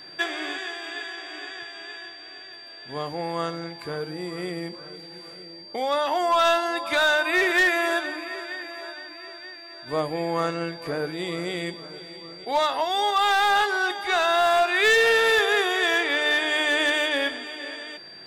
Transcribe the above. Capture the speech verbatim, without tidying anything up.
وهو الكريم وهو الكريم وهو الكريم وهو الكريم